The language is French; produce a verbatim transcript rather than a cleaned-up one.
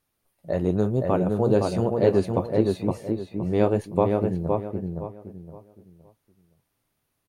Elle est nommée par la Fondation Aide sportive suisse en meilleur espoir féminin.